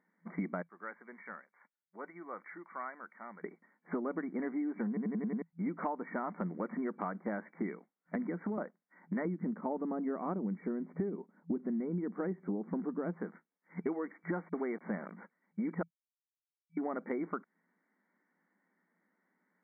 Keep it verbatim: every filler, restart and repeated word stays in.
To you by Progressive Insurance. Whether you love true crime or comedy, celebrity interviews, or you call the shots on what's in your podcast queue. And guess what? Now you can call them on your auto insurance too, with the Name Your Price tool from Progressive. It works just the way it sounds. You tell you want to pay for